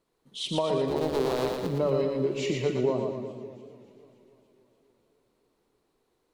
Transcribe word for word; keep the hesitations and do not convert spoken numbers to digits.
smiling all the way, knowing that she had won.